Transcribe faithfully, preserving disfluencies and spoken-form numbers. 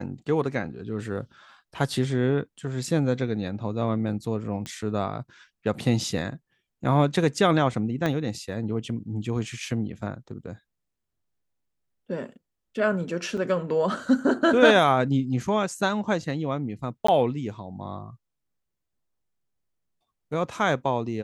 给我的感觉就是，他其实就是现在这个年头在外面做这种吃的比较偏咸，然后这个酱料什么的，一旦有点咸，你就会去你就会去吃米饭，对不对？对，这样你就吃的更多。对啊，你你说三块钱一碗米饭暴利好吗？不要太暴利。